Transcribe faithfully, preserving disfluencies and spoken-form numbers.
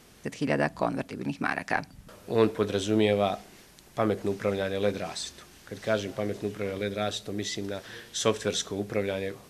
hiljada konvertibilnih maraka. On podrazumijeva pametno upravljanje L E D rasvetom. Kad kažem pametno upravljanje L E D rasvetom, mislim na softversko upravljanje